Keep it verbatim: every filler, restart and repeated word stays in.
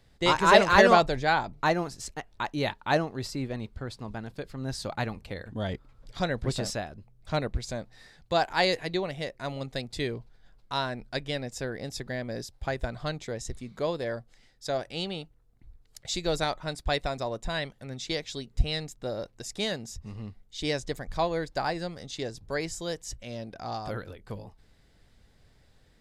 Because they, they don't I, care I don't, about their job. I don't. I, yeah, I don't receive any personal benefit from this, so I don't care. Right. one hundred percent. Which is sad. one hundred percent. But I, I do want to hit on one thing, too. On Again, it's her Instagram is Python Huntress. If you go there. So Amy, she goes out, hunts pythons all the time, and then she actually tans the, the skins. Mm-hmm. She has different colors, dyes them, and she has bracelets. and um, They're really cool.